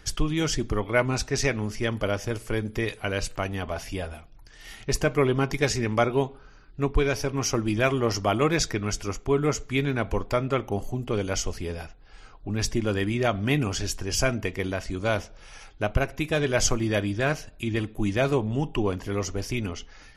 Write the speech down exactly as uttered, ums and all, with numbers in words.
estudios y programas que se anuncian para hacer frente a la España vaciada. Esta problemática, sin embargo, no puede hacernos olvidar los valores que nuestros pueblos vienen aportando al conjunto de la sociedad. Un estilo de vida menos estresante que en la ciudad, la práctica de la solidaridad y del cuidado mutuo entre los vecinos,